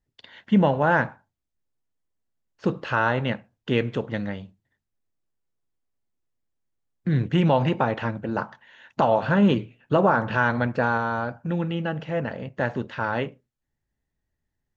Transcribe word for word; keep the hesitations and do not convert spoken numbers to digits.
พี่มองว่าสุดท้ายเนี่ยเกมจบยังไง อืมพี่มองที่ปลายทางเป็นหลักต่อให้ระหว่างทางมันจะนู่นนี่นั่นแค่ไหนแต่สุดท้าย